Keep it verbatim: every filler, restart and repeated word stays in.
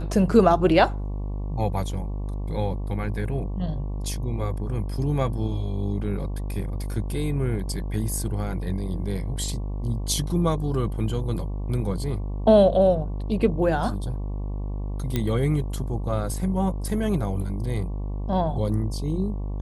같은 그 마블이야? 어, 맞아. 어, 너 말대로 응. 지구마블은 부루마블을 어떻게 어떻게 그 게임을 이제 베이스로 한 예능인데 혹시 이 지구마블을 본 적은 없는 거지? 어, 어. 이게 뭐야? 진짜? 그게 여행 유튜버가 세 명, 세 명이 나오는데 어. 원지,